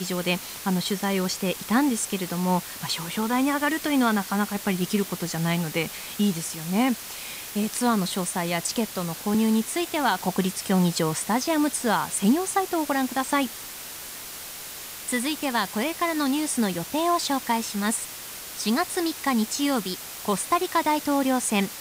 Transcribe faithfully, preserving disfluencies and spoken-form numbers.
場であの取材をしていたんですけれども、まあ、表彰台に上がるというのはなかなかやっぱりできることじゃないのでいいですよね。えー、ツアーの詳細やチケットの購入については国立競技場スタジアムツアー専用サイトをご覧ください。続いてはこれからのニュースの予定を紹介します。しがつみっか日曜日、コスタリカ大統領選